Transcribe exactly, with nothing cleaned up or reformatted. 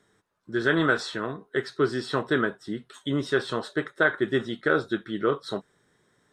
Des animations, expositions thématiques, initiations, spectacles et dédicaces de pilotes sont